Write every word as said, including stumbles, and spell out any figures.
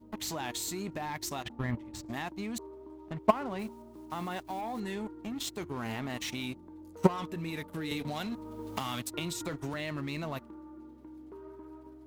slash C backslash Graham Chase Matthews. And finally, on my all-new Instagram, as she prompted me to create one, um, it's Instagram Ramina, like